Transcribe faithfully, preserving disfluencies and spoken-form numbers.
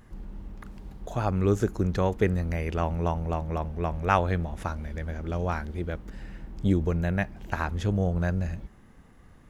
ความรู้สึกคุณโจ๊กเป็นยังไงลองลองลองลองลองเล่าให้หมอฟังหน่อยได้ไหมครับระหว่างที่แบบอยู่บนนั้นนะสามชั่วโมงนั้นนะ